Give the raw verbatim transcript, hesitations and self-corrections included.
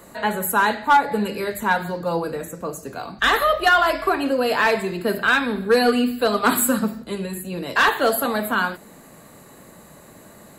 as a side part, then the ear tabs will go where they're supposed to go. I hope y'all like Courtney the way I do, because I'm really feeling myself in this unit. I feel summertime.